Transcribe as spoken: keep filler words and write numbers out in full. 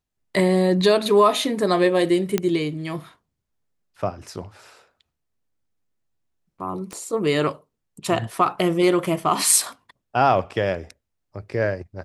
Eh, George Washington aveva i denti di legno. Falso. Falso, vero. Cioè, fa- è vero che è falso. Ah, ok. Ok. Eh,